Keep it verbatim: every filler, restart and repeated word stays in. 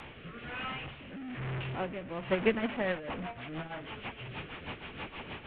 Okay po, sir. Good night, sir. Good night.